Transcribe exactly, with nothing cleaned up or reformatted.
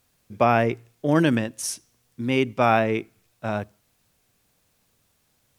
by ornaments made by uh,